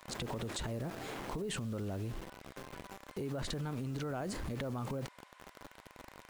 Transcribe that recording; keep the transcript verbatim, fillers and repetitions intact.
কত ছায়রা, খুবই সুন্দর লাগে। এই বাসটার নাম ইন্দ্ররাজ, এটা বাঁকুড়া